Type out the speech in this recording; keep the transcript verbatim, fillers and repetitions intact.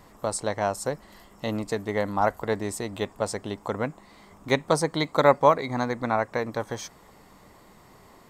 pass লেখা আছে এই নিচের দিকে আমি মার্ক করে দিয়েছি গেট পাসে ক্লিক করবেন গেট পাসে ক্লিক করার পর এখানে দেখবেন আরেকটা ইন্টারফেস